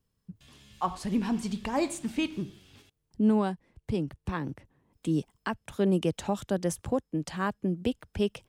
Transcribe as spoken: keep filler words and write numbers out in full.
Außerdem haben sie die geilsten Feten. Nur Pink Punk, die abtrünnige Tochter des Potentaten Big Pig,